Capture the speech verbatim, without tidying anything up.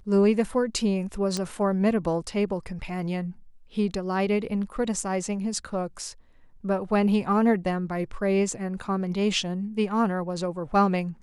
Louis the fourteenth was a formidable table companion. He delighted in criticizing his cooks, but when he honored them by praise and commendation, the honor was overwhelming.